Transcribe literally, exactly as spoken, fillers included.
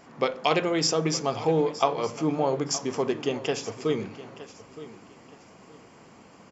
but ordinary Saudis must hold out a few more weeks before they can catch the film.